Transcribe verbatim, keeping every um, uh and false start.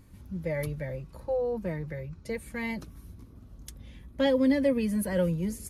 Very, very cool, very, very different. But one of the reasons I don't use